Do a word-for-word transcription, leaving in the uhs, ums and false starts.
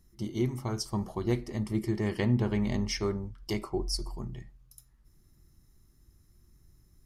die ebenfalls vom Projekt entwickelte Rendering-Engine Gecko zugrunde.